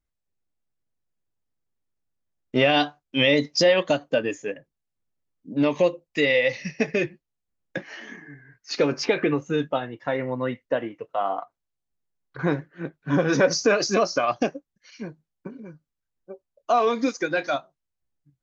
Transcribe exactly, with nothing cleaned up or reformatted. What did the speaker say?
いや、めっちゃ良かったです。残ってしかも近くのスーパーに買い物行ったりとかして、してましたあ、本当ですか？なんか、